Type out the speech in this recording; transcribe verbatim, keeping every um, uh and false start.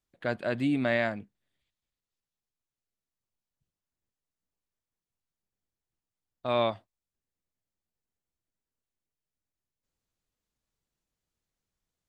كانت قديمة يعني. اه.